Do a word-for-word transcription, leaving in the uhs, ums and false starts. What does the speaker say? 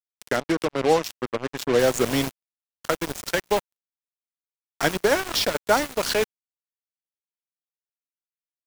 קמתי אותו מראש, וברגע שהוא היה זמין, התחלתי לשחק בו. אני בערך שעתיים וחצי